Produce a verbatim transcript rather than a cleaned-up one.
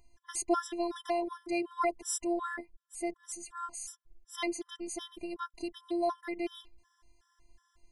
As possible, I go one day more at the store, said Missus Ross. Since it didn't say anything about keeping you longer, did he?